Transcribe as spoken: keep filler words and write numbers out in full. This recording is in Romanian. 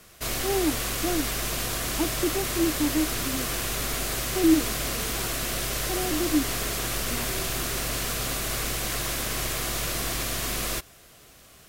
Oh, da, ați putea să ne povesti femeia care a dormit.